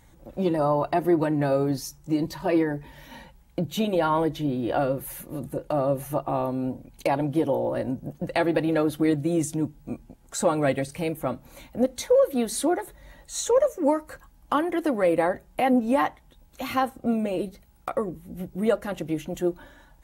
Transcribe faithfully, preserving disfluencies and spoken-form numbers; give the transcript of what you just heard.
you know, everyone knows the entire genealogy of of um, Adam Guettel, and everybody knows where these new songwriters came from. And the two of you sort of sort of work under the radar, and yet have made a real contribution to